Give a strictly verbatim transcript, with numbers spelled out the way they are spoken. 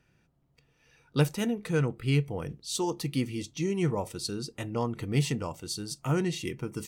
Lieutenant Colonel Pierpoint sought to give his junior officers and non-commissioned officers ownership of the